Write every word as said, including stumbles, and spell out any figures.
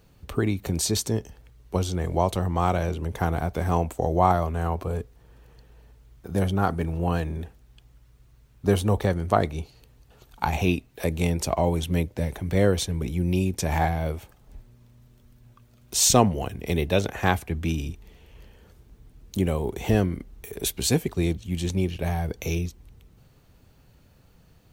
pretty consistent. What's his name? Walter Hamada has been kind of at the helm for a while now, but there's not been one. There's no Kevin Feige. I hate, again, to always make that comparison, but you need to have someone, and it doesn't have to be, you know, him specifically. You just needed to have a